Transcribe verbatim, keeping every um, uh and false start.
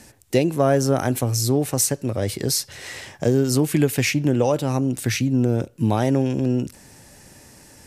Denkweise einfach so facettenreich ist. Also so viele verschiedene Leute haben verschiedene Meinungen